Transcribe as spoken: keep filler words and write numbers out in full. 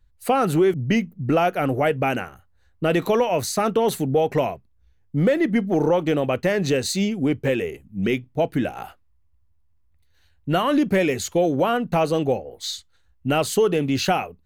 Fans wave big black and white banner. Now the color of Santos Football Club. Many people rock the number ten jersey wey Pele make popular. Now only Pele score one thousand goals. Now so them dey shout,